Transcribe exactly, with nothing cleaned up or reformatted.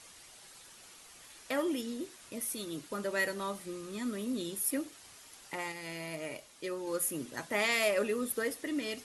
Eu li, assim, quando eu era novinha, no início, é, eu, assim, até eu li os dois primeiros,